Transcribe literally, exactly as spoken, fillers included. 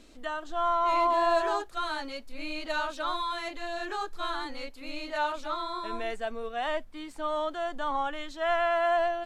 d'argent. Et de l'autre un étui d'argent, et de l'autre un étui d'argent. Mes amourettes y sont dedans légères.